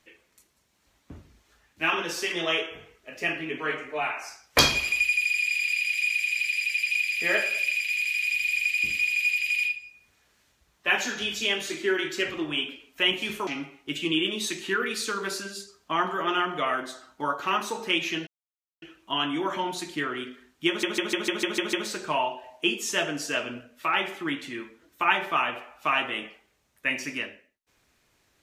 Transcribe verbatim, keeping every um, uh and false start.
Now I'm going to simulate attempting to break the glass. Hear it? That's your D T M security tip of the week. Thank you for watching. If you need any security services, armed or unarmed guards, or a consultation on your home security, give us, give us, give us, give us, give us, give us a call, eight seven seven, five three two, five five five eight. Thanks again.